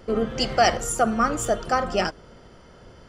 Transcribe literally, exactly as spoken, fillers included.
वृत्ति पर सम्मान सत्कार किया।